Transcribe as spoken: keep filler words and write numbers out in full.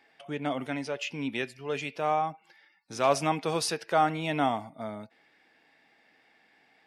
Tu jedna organizační věc důležitá. Záznam toho setkání je na